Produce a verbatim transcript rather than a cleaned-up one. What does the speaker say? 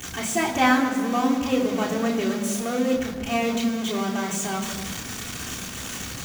I sat down at the long table by the window and slowly prepared to enjoy myself.